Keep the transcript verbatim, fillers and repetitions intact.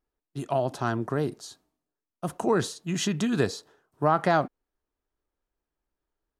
the all-time greats. Of course, you should do this. Rock out.